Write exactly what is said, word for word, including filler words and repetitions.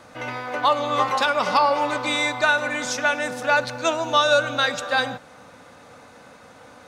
Alıp tenhalığı qəbr içrə nifrət qılma ölməkdən.